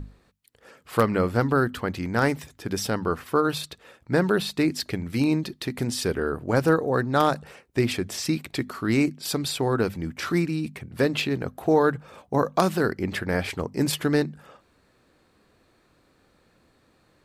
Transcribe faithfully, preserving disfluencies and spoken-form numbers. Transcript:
From November twenty-ninth to December first, member states convened to consider whether or not they should seek to create some sort of new treaty, convention, accord, or other international instrument